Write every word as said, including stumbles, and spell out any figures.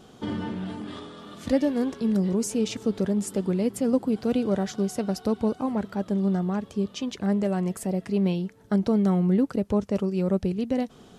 Fredonând imnul Rusiei și fluturând stegulețe, locuitorii orașului Sevastopol au marcat în luna martie cinci ani de la anexarea Crimeei. Anton Naumliuc, reporterul Europei Libere,